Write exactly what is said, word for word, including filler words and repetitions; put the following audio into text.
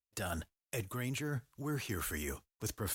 Done. At Grainger, we're here for you with professional